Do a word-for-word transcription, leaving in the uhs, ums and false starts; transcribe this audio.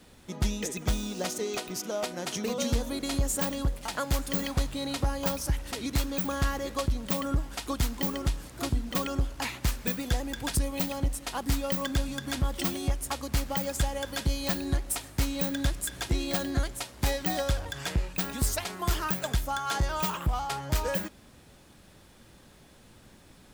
This to be like say this love not you. Baby, every day as I wake, I want to the waking by your side. You did make my heart go jingolo, go jingolo, go jingolo. Baby, let me put a ring on it. I'll be your Romeo, you be my Juliet. I go there by your side every day and night, day and night, day and night. Baby, you set my heart on fire.